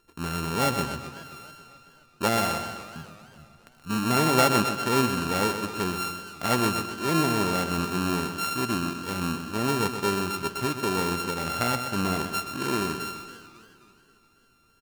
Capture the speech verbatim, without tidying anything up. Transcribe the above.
nine eleven. Yeah. nine eleven is crazy, right? Because I was in nine eleven in New York City, and one of the things, the takeaways that I had from that experience